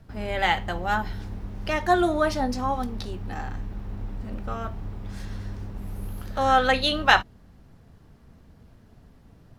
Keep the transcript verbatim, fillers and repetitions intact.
โอเคแหละแต่ว่าแกก็รู้ว่าฉันชอบอังกฤษนะฉันก็เออแล้วยิ่งแบบ